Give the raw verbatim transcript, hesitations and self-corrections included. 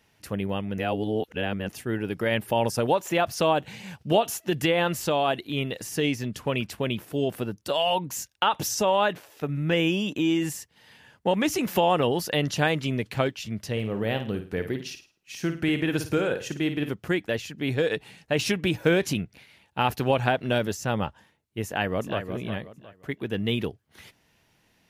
twenty-one when the Owl um, through to the grand final. So what's the upside? What's the downside in season twenty twenty-four for the Dogs? Upside for me is, well, missing finals and changing the coaching team around Luke Beveridge should be a bit of a spur, should be a bit of a prick. They should be hurt. They should be hurting after what happened over summer. Yes, A-Rod, like, A-Rod, you know, A-Rod, A-Rod. prick with a needle.